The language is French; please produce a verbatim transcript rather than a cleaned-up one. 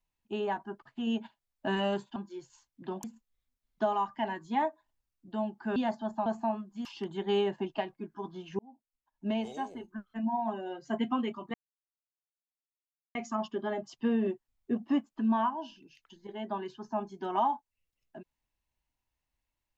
est à peu près euh, soixante-dix donc dollars canadiens. Donc, euh, à soixante-dix, je dirais, fais le calcul pour dix jours. Mais oh. ça, c'est vraiment, euh, ça dépend des complexes. Hein, je te donne un petit peu une petite marge, je dirais, dans les soixante-dix dollars.